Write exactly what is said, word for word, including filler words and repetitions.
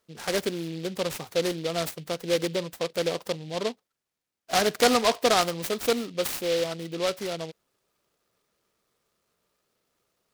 الحاجات اللي انت رشحتها لي اللي انا استمتعت بيها جدا واتفرجت عليها اكتر من مره. هنتكلم اكتر عن المسلسل، بس يعني دلوقتي انا